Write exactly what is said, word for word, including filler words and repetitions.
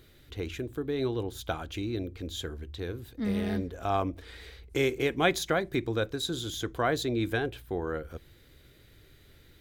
for being a little stodgy and conservative. Mm-hmm. And um, it, it might strike people that this is a surprising event for a, a